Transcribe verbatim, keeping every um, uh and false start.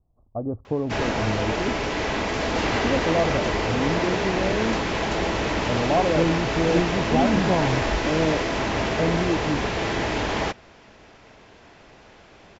I guess, quote unquote, racist. I feel like a lot of that pain goes away, and a lot of that you feel right from, and, and you, you